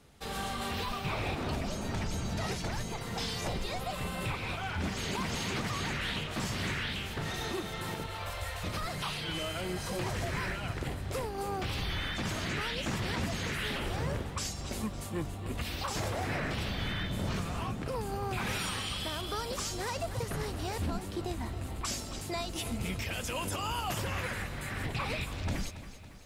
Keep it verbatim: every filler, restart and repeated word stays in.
乱暴にしないでくださいね。本気ではないです。